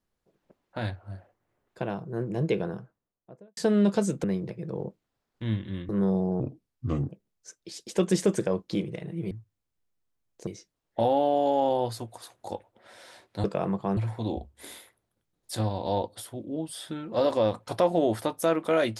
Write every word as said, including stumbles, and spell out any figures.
はいはい。から、なん、なんていうかな。アトラクションの数ってないんだけど、うんその、何ひ一つ一つが大きいみたいなイメージ。そうああ、そっかそっか。とかあんま変わんない。なるほど。じゃあ、そうする。あ、だから片方二つあるから一